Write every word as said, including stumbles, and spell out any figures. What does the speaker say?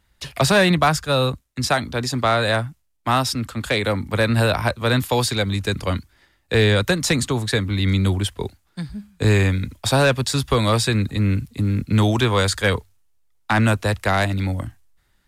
Og så har jeg egentlig bare skrevet en sang, der ligesom bare er meget sådan konkret om, hvordan, havde, hvordan forestiller jeg mig lige den drøm. Øh, og den ting stod for eksempel i min notesbog. Mm-hmm. Øh, og så havde jeg på et tidspunkt også en, en, en note, hvor jeg skrev, I'm not that guy anymore.